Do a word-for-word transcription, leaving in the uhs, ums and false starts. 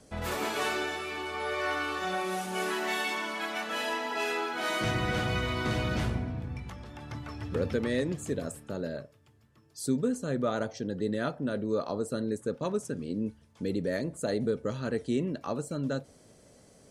ප්‍රථමයෙන් සිරස්තල සුබ සයිබර් ආරක්ෂණ දිනයක් නඩුව අවසන් ලෙස පවසමින් මෙඩිබැංක් සයිබර් ප්‍රහාරකින් අවසන් දත්